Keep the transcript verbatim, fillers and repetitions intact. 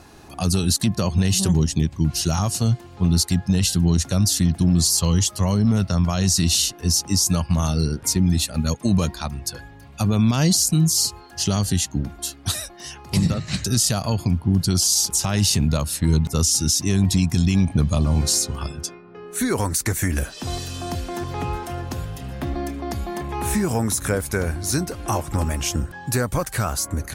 Also es gibt auch Nächte, ja. wo ich nicht gut schlafe und es gibt Nächte, wo ich ganz viel dummes Zeug träume. Dann weiß ich, es ist nochmal ziemlich an der Oberkante. Aber meistens schlafe ich gut. Und das ist ja auch ein gutes Zeichen dafür, dass es irgendwie gelingt, eine Balance zu halten. Führungsgefühle. Führungskräfte sind auch nur Menschen. Der Podcast mit